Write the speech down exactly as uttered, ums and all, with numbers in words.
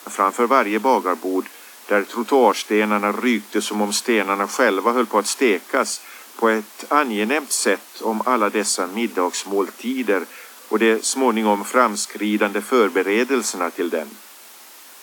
Framför varje bagarbord, där trottoarstenarna rykte som om stenarna själva höll på att stekas på ett angenämt sätt om alla dessa middagsmåltider och de småningom framskridande förberedelserna till den.